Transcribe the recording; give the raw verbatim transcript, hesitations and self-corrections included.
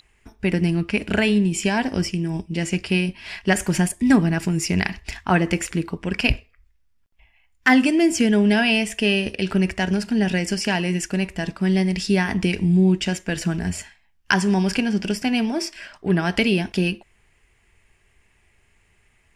pero tengo que reiniciar o si no, ya sé que las cosas no van a funcionar. Ahora te explico por qué. Alguien mencionó una vez que el conectarnos con las redes sociales es conectar con la energía de muchas personas. Asumamos que nosotros tenemos una batería que